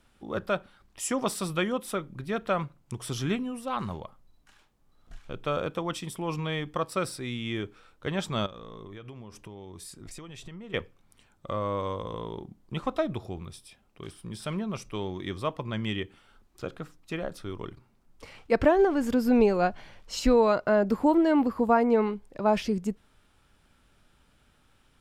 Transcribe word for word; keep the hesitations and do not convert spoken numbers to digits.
Это все воссоздается где-то, ну, к сожалению, заново. Это, это очень сложный процесс. И, конечно, я думаю, что в сегодняшнем мире э, не хватает духовности. То есть, несомненно, що і в западному мірі церковь теряє свою роль. Я правильно ви зрозуміла, що е, духовним вихованням ваших дітей